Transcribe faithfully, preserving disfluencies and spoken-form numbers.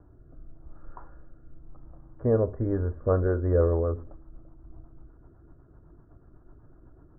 Candle T is as slender as he ever was.